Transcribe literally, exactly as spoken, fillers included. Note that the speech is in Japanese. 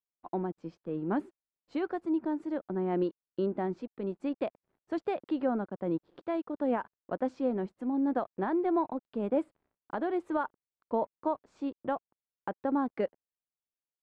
お待ちしています。就活に関するお悩み、インターンシップについて、そして企業の方に聞きたいことや私への質問など何でも OK です。アドレスはここしろアットマーク